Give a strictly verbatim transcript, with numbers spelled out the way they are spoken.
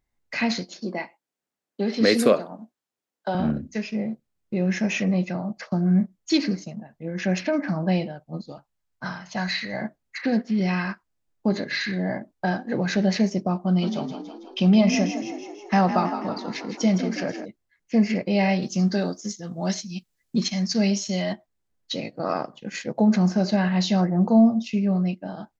开始替代，尤其是那种呃、嗯，就是比如说是那种纯技术性的，比如说生成类的工作啊，像是设计啊，或者是呃我说的设计包括那种平面设计，还有包括就是建筑设计，甚至 A I 已经都有自己的模型。以前做一些这个就是工程测算还需要人工去用那个